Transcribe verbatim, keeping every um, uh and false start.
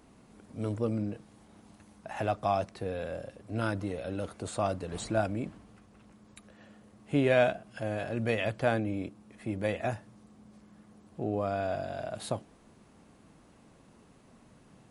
من ضمن حلقات نادي الاقتصاد الإسلامي هي البيعتان في بيعة وصف